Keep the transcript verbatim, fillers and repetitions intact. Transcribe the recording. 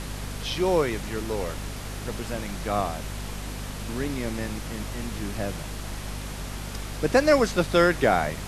joy of your Lord, representing God, bring him in, in, into heaven. But then there was the third guy,